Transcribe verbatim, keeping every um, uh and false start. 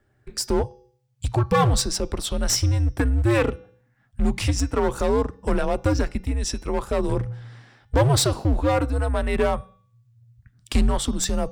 y culpamos a esa persona sin entender lo que ese trabajador o la batalla que tiene ese trabajador, vamos a juzgar de una manera que no soluciona